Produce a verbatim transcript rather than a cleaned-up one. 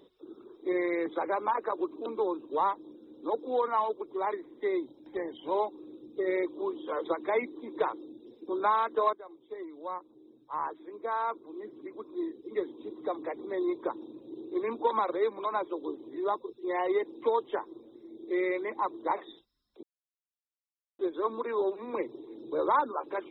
e, zvakanaka kuti undonzwa nokuonawo kuti vari sei sezvo e, zvakaitika kuna Tawata Muchehwa hazvingabvumidziri kuti zvinge zvichiitika mukati menyika. Ini mukoma Ray munonatsokuziva kuti nyaya yetocha e, neabduction sezvo muri umwe wevanhu vakati